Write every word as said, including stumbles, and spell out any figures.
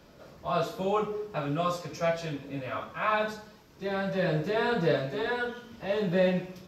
Eyes forward, have a nice contraction in our abs. Down, down, down, down, down, and then